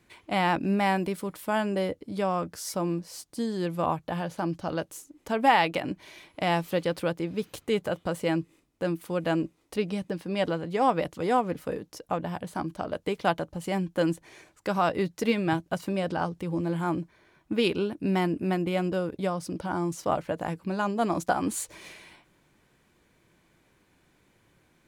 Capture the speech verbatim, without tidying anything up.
Eh, men det är fortfarande jag som styr vart det här samtalet tar vägen. Eh, för att jag tror att det är viktigt att patienten får den tryggheten förmedlad att jag vet vad jag vill få ut av det här samtalet. Det är klart att patienten ska ha utrymme att, att förmedla allt det hon eller han vill. Men, men det är ändå jag som tar ansvar för att det här kommer landa någonstans.